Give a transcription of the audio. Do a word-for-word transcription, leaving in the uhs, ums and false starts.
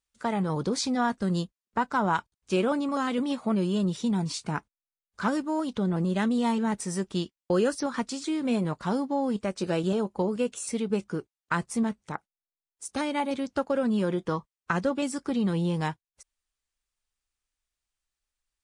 からの脅しの後に、バカはジェロニモ・アルミホの家に避難した。カウボーイとの睨み合いは続き、およそはちじゅうめいのカウボーイたちが家を攻撃するべく集まった。伝えられるところによると、アドベ作りの家が